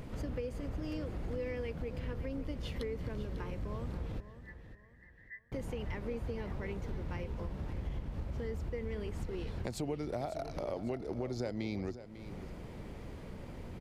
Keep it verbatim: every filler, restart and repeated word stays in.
So basically, we're like recovering the truth from the Bible to saying everything according to the Bible. So it's been really sweet. And so what, is, uh, what, what does that mean?